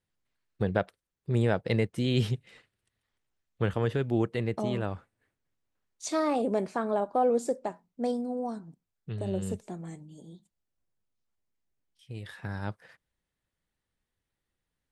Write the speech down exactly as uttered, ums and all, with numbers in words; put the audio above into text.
เหมือนแบบมีแบบ energy เหมือนเขามาช่วยบูสต์ โอ energy เราใช่เหมือนฟังแล้วก็รู้สึกแบบไม่ง่วงอืจะรู้สึกปมระมาณนี้โอเคครับ